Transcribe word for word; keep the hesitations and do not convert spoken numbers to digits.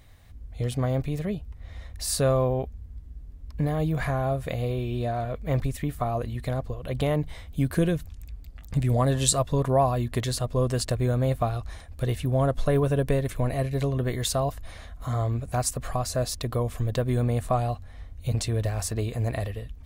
here's my M P three. So now you have a uh, M P three file that you can upload. Again, you could have, if you wanted to just upload raw, you could just upload this W M A file. But if you want to play with it a bit, if you want to edit it a little bit yourself, um, that's the process to go from a W M A file into Audacity and then edit it.